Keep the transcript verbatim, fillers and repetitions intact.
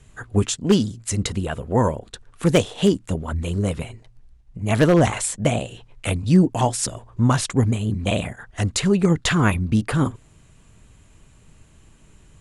which leads into the other world, for they hate the one they live in. Nevertheless, they, and you also, must remain there until your time becomes.